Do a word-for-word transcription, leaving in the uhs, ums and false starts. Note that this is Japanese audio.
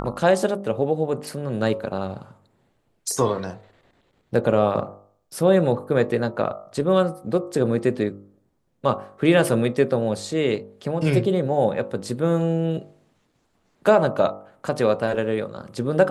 まあ、会社だったらほぼほぼそんなのないから、そうだね。だから、そういうのも含めて、なんか、自分はどっちが向いてるという、まあ、フリーランスは向いてると思うし、気持ち的うん。にも、やっぱ自分がなんか価値を与えられるような、自分だ